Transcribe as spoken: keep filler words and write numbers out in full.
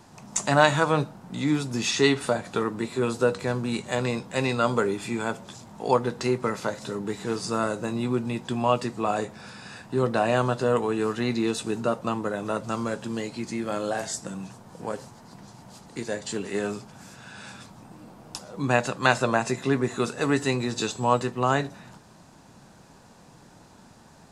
And I haven't used the shape factor because that can be any any number if you have to, or the taper factor, because uh, then you would need to multiply your diameter or your radius with that number and that number to make it even less than what it actually is Math mathematically, because everything is just multiplied.